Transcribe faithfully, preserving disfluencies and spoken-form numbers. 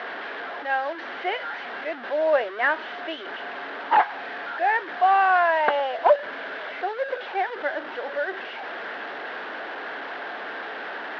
No, sit. Good boy. Now speak. Good boy. Oh, don't hit the camera, George.